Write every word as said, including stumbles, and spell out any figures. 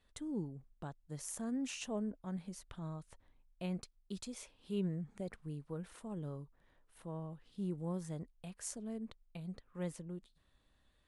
too, but the sun shone on his path, and it is him that we will follow, for he was an excellent and resolute